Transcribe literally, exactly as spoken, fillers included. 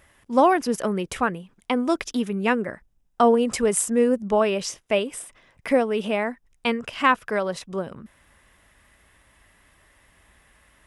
Lawrence was only twenty, and looked even younger, owing to his smooth, boyish face, curly hair, and half-girlish bloom.